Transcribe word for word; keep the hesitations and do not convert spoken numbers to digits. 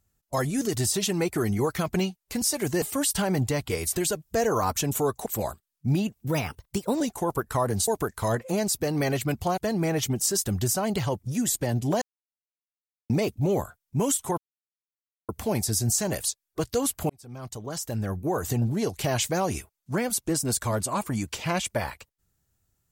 Are you the decision maker in your company? Consider the first time in decades there's a better option for a corp form. Meet Ramp, the only corporate card and corporate card and spend management plan spend management system designed to help you spend less, make more. Most corporate points as incentives, but those points amount to less than their worth in real cash value. Ramp's business cards offer you cash back